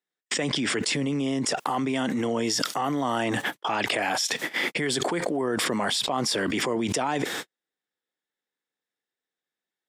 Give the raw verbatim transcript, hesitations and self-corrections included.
Thank you for tuning in to Ambient Noise Online Podcast. Here's a quick word from our sponsor before we dive